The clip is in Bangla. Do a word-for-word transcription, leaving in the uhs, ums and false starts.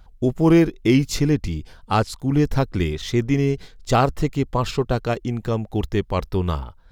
ওপরের এই ছেলেটি আজ স্কুলে থাকলে সে দিনে চার থেকে পাঁচশো টাকা ইনকাম করতে পারত না